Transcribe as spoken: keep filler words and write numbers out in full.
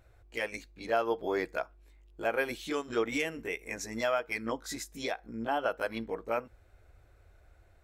que al inspirado poeta. La religión de Oriente enseñaba que no existía nada tan importante